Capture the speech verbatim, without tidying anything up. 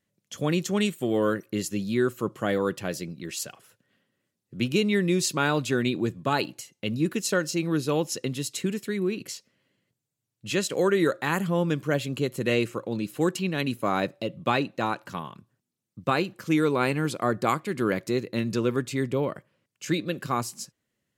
twenty twenty-four is the year for prioritizing yourself. Begin your new smile journey with Byte, and you could start seeing results in just two to three weeks. Just order your at-home impression kit today for only fourteen ninety-five dollars at byte dot com. Byte clear liners are doctor-directed and delivered to your door. Treatment costs